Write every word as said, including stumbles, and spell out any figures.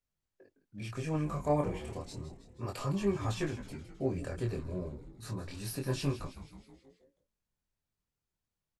陸上に関わる人たちの、まあ単純に走るっていう行為だけでも、その技術的な進化